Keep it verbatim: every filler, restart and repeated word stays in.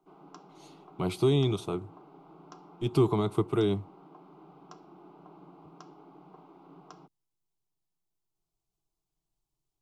Mas tô indo, sabe? E tu, como é que foi por aí?